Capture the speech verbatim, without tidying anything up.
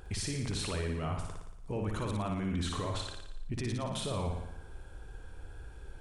It seemed to slay in wrath, or because my mood is crossed. It is not so.